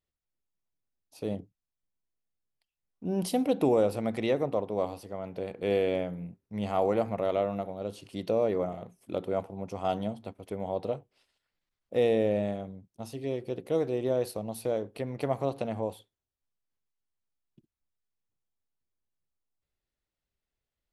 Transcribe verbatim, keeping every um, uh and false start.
Sí. Mm, Siempre tuve, o sea, me crié con tortugas, básicamente. Eh, mis abuelos me regalaron una cuando era chiquito y bueno, la tuvimos por muchos años, después tuvimos otra. Eh, así que, que- creo que te diría eso, no sé, ¿qué, qué más cosas tenés vos?